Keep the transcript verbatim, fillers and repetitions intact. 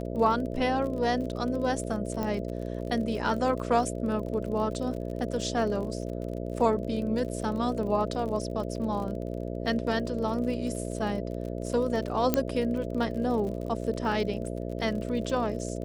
One pair went on the western side, and the other crossed Mirkwood Water at the shallows, for being midsummer the water was but small, and went along the east side, so that all the kindred might know of the tidings, and rejoice.